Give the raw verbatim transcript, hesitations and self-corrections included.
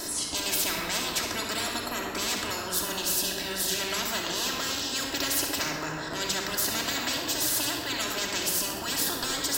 Inicialmente, o programa contempla os municípios de Nova Lima e Rio Piracicaba, onde aproximadamente cento e noventa e cinco estudantes